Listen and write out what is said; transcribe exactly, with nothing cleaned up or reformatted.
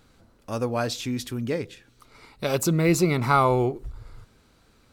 otherwise choose to engage. Yeah, it's amazing in how